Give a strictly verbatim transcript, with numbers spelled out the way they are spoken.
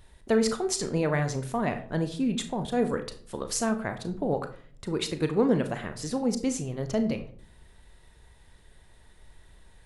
There is constantly a rousing fire and a huge pot over it, full of sauerkraut and pork, to which the good woman of the house is always busy in attending.